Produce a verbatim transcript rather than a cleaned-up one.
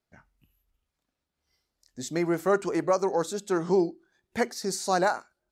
Yeah. This may refer to a brother or sister who picks his salah